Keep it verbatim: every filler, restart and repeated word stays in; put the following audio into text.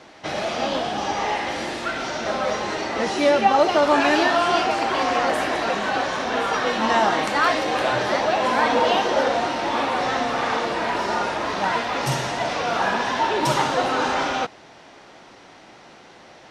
Does she have both of them in it? No.